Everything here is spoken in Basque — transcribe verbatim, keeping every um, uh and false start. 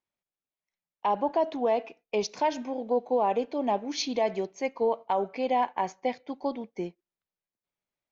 Abokatuek Estrasburgoko Areto Nagusira jotzeko aukera aztertuko dute.